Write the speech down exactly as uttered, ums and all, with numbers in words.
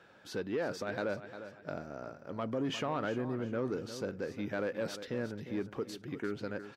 said yes. Said, I had yes, a, uh, my buddy Sean, I didn't even know this, said that he had a S ten and he had put speakers in it.